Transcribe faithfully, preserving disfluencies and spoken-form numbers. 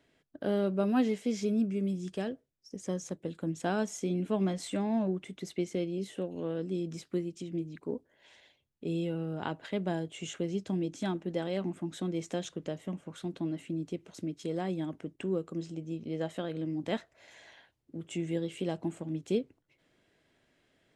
Heu, bah, moi, j'ai fait génie biomédical, c'est ça s'appelle comme ça. C'est une formation où tu te spécialises sur, heu, les dispositifs médicaux et heu, après, bah, tu choisis ton métier un peu derrière en fonction des stages que tu as fait, en fonction de ton affinité pour ce métier-là. Il y a un peu de tout, heu, comme je l'ai dit, les affaires réglementaires où tu vérifies la conformité.